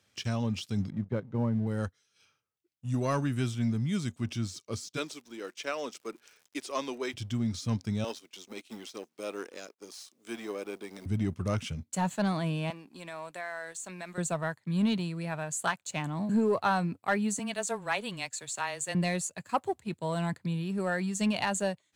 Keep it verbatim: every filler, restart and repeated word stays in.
challenge thing that you've got going where you are revisiting the music, which is ostensibly our challenge, but it's on the way to doing something else, which is making yourself better at this video editing and video production. Definitely. And, you know, there are some members of our community, we have a Slack channel, who um, are using it as a writing exercise. And there's a couple people in our community who are using it as a